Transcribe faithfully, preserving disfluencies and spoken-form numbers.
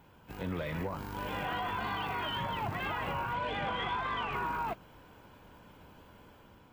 in lane one.